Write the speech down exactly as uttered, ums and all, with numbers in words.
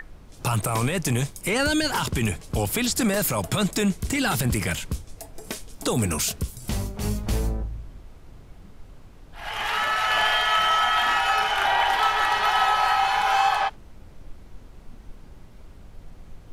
Panta á netinu eða með appinu og fylgstu með frá pöntun til afhendingar. Dominos.